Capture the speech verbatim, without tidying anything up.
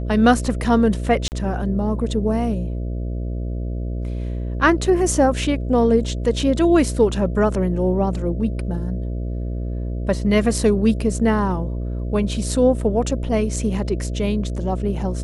I must have come and fetched her and Margaret away. And to herself she acknowledged that she had always thought her brother-in-law rather a weak man, but never so weak as now, when she saw for what a place he had exchanged the lovely health